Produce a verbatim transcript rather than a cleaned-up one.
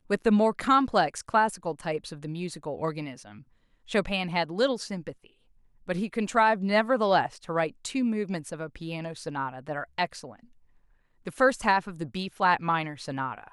With the more complex classical types of the musical organism, Chopin had little sympathy, but he contrived nevertheless to write two movements of a piano sonata that are excellent. The first half of the B-flat minor sonata,